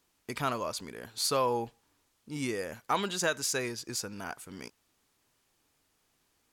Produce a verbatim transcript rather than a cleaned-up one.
it kind of lost me there. So, yeah, I'm going to just have to say it's, it's a not for me.